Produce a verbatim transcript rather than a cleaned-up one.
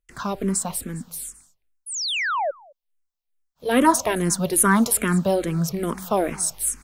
Carbon assessments. LiDAR scanners were designed to scan buildings, not forests.